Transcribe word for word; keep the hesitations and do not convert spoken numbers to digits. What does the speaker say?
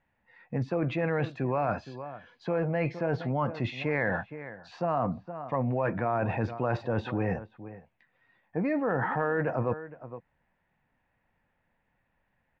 and so generous to us. So it makes us want to share some from what God has blessed us with. Have you ever heard of a